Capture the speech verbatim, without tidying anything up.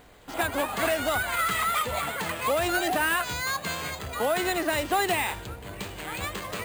こっからそう小泉さん小泉さん急いで